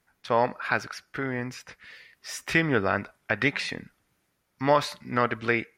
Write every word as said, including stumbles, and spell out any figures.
Tom has experienced stimulant addiction, most notably